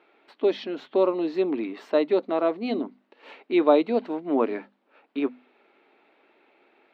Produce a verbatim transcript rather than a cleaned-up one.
в точную сторону земли, сойдет на равнину и войдет в море, и